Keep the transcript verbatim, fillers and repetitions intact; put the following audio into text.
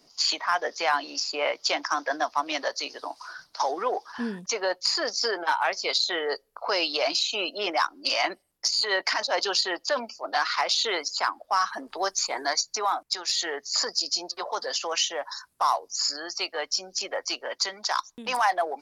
其他的这样一些健康等等方面的这种投入。嗯，这个赤字呢，而且是会延续一两年。是看出来就是政府呢还是想花很多钱呢，希望就是刺激经济或者说是保持这个经济的这个增长。另外呢我们